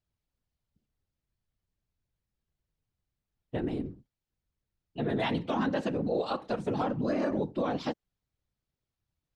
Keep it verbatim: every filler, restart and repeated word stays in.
تمام. تمام، يعني بتوع هندسه بيبقوا اكتر في الهاردوير وبتوع الحاسب